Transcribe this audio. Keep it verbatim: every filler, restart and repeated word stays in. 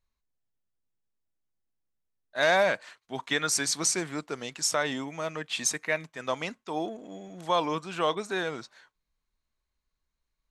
É, porque não sei se você viu também que saiu uma notícia que a Nintendo aumentou o valor dos jogos deles.